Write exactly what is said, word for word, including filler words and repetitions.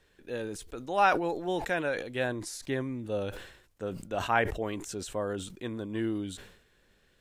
Uh, the lot we'll we'll kind of again skim the, the the high points as far as in the news.